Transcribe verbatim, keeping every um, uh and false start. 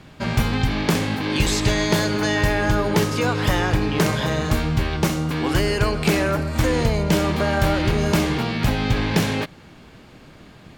You stand there with your hat in your hand. Well, they don't care a thing about you.